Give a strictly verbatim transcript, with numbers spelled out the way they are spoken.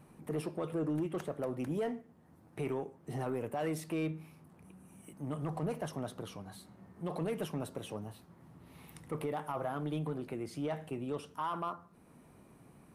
tres o cuatro eruditos te aplaudirían, pero la verdad es que no, no conectas con las personas, no conectas con las personas. Creo que era Abraham Lincoln el que decía que Dios ama